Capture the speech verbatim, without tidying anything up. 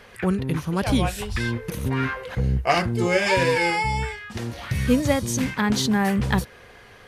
und informativ. Aktuell. Hinsetzen, anschnallen, ab